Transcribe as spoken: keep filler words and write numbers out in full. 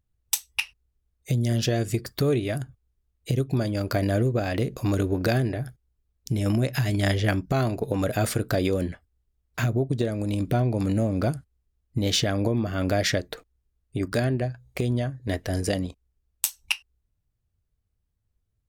Enyanja ya Victoria erikumanywa nka Nalubaale omuri Buganda n'emwe aha nyanja mpango omuri Afrika yoona. Ahabw'okugira ngu nimpango munonga neshangwa omu mahanga ashatu: Uganda, Kenya na Tanzania.